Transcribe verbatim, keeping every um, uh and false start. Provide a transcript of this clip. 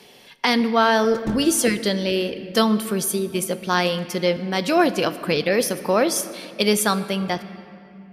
And while we certainly don't foresee this applying to the majority of creators, of course, it is something that